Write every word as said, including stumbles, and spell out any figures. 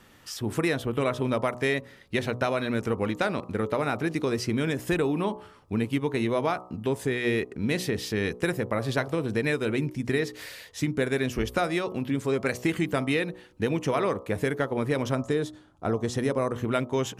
Sufrían sobre todo la segunda parte, ya saltaban el Metropolitano. Derrotaban al Atlético de Simeone cero uno, un equipo que llevaba doce meses, eh, trece para ser exactos, desde enero del veintitrés, sin perder en su estadio. Un triunfo de prestigio y también de mucho valor, que acerca, como decíamos antes, a lo que sería para los rojiblancos